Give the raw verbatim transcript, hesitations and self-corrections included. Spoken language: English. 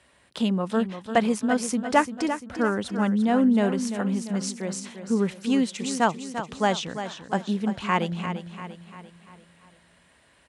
came over, but his most seductive purrs won no notice from his mistress, who refused herself the pleasure of even patting him.